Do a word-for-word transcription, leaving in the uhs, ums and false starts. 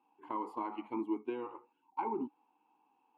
Kawasaki comes with there. I would